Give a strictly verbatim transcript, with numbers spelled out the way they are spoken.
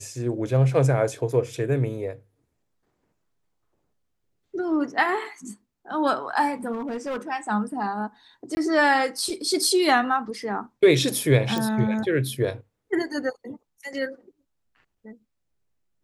西，五江上下而求索，谁的名言？陆哎，呃我我哎，怎么回事？我突然想不起来了。就是屈是屈原吗？不是啊。对，是屈原，是屈原，嗯、就是屈原。对对对对对，那就